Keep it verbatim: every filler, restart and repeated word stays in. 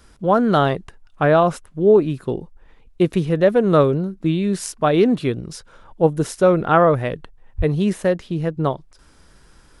One night I asked War Eagle if he had ever known the use by Indians of the stone arrowhead, and he said he had not.